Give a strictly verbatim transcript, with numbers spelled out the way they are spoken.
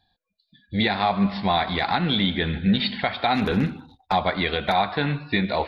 Wir haben zwar Ihr Anliegen nicht verstanden, aber Ihre Daten sind auf